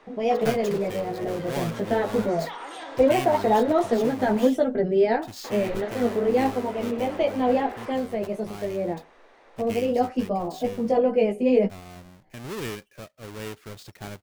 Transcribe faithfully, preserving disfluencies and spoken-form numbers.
Voy a creer el día que gane la votación. Yo estaba, tipo, primero estaba llorando, segundo estaba muy sorprendida. Eh, no se me ocurría, como que en mi mente no había chance de que eso sucediera. Como que era ilógico escuchar lo que decía y después.